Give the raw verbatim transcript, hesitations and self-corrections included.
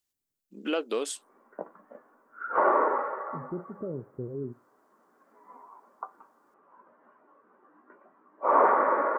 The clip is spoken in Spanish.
Las dos.